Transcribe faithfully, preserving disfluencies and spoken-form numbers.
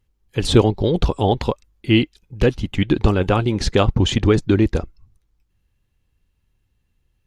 Elle se rencontre entre et d'altitude dans la Darling Scarp au sud-ouest de l'État.